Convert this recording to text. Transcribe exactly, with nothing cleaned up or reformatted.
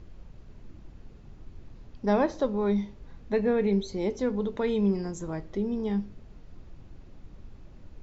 давай с тобой договоримся я тебя буду по имени называть ты меня